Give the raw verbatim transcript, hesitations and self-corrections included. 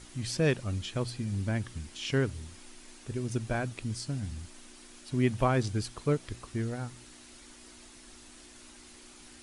You said on Chelsea Embankment, surely, that it was a bad concern, so we advised this clerk to clear out.